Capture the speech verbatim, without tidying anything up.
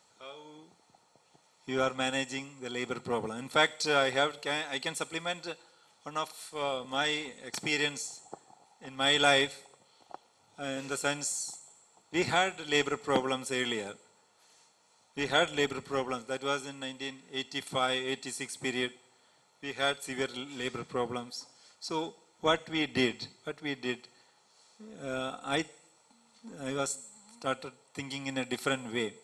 how you are managing the labor problem. In fact, I have can, I can supplement one of uh, my experience in my life, uh, in the sense we had labor problems earlier. We had labor problems. That was in nineteen eighty-five eighty-six period. We had severe labor problems. So what we did, what we did, uh, I, I was started thinking in a different way.